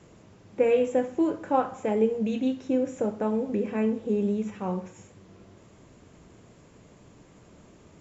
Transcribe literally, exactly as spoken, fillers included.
there is a food court selling B B Q Sotong behind Halley's house